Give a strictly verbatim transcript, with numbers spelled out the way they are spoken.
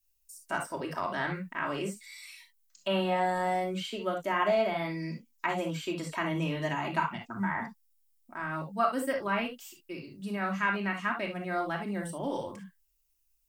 That's what we call them, owies. And she looked at it, and I think she just kind of knew that I had gotten it from her. Wow. What was it like, you know, having that happen when you're eleven years old?